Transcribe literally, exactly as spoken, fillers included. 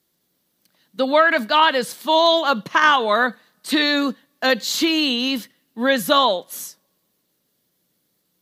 The Word of God is full of power to achieve results.